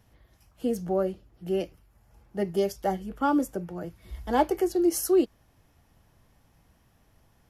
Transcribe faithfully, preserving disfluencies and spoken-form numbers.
his boy get the gifts that he promised the boy. And I think it's really sweet.